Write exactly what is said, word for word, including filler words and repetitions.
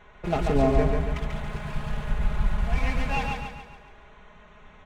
Not too long ago.